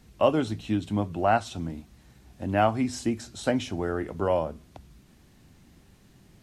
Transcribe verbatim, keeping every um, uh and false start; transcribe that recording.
Others accused him of blasphemy, and now he seeks sanctuary abroad.